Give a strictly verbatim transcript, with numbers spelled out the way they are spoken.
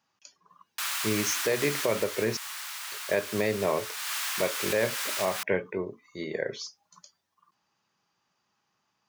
He studied for the priesthood at Maynooth, but left after two years.